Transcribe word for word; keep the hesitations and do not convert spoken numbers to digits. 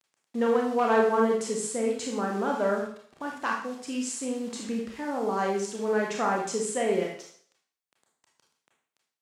Knowing what I wanted to say to my mother, my faculties seemed to be paralyzed when I tried to say it.